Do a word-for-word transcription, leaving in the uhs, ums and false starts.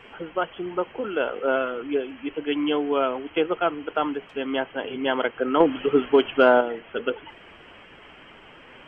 ህዝባችን በኩል የተገኘው ውጤት በጣም በጣም ደስ የሚያመረክን ነው ብዙ ህዝቦች በ